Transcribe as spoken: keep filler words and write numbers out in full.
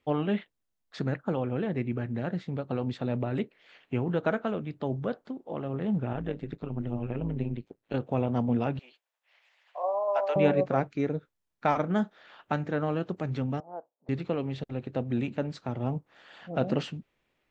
Oleh sebenarnya kalau oleh-oleh ada di bandara sih, Mbak, kalau misalnya balik, ya udah karena kalau di Toba tuh oleh-olehnya nggak ada, jadi kalau mending oleh-oleh mending di eh, Kuala Namu lagi atau di hari Oh, terakhir karena antrian oleh tuh panjang banget. Jadi kalau misalnya kita beli kan sekarang, eh, mm-mm. terus